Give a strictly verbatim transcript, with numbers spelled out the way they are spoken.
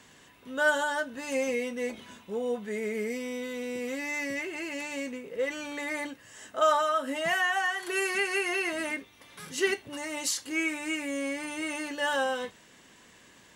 ما بينك وبيني الليل اه يا ليل جيت نشكيلك